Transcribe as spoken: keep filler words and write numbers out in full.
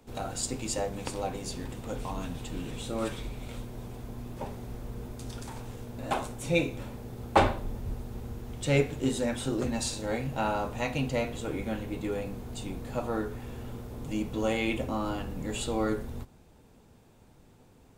uh, sticky side makes it a lot easier to put on to your sword. Now, tape. Tape is absolutely necessary. Uh, packing tape is what you're going to be doing to cover the blade on your sword